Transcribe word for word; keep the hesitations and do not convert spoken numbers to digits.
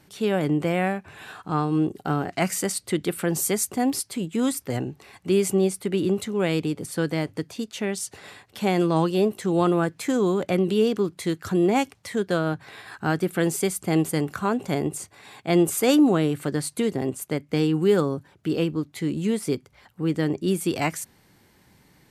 here and there um, uh, access to different systems to use them. These needs to be integrated so that the teachers can log into Wonhwa two and be able to connect to the uh, different systems and contents. And same way for the students, that they will be able to use it with an easy access.